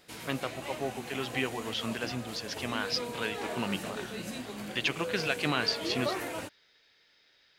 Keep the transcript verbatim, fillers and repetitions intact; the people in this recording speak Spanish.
cuenta poco a poco que los videojuegos son de las industrias que más rédito económico da. De hecho, creo que es la que más, si no